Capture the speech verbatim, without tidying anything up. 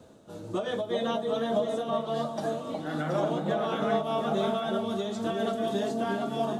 भवे भवेनादि भवे भवसलो नमो देवाय नमो ज्येष्ठाय नमो ज्येष्ठाय नमो